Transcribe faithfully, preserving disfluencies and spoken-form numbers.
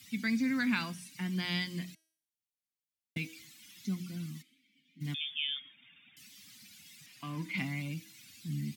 He brings her to her house, and then, like, don't go. No. Okay. And